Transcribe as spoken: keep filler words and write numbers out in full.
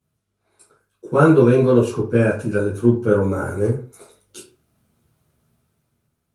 Quando vengono scoperti dalle truppe romane